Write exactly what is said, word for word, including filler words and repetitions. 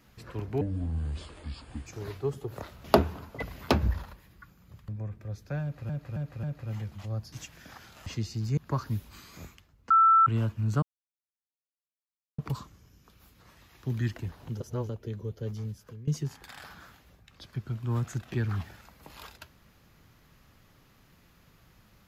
Турбо. Чего, доступ. Набор простая, простая, простая, пробег двадцать. Вообще сидеть пахнет. Приятный запах. Полбирки. двадцатый год, одиннадцатый месяц. Теперь как двадцать первый.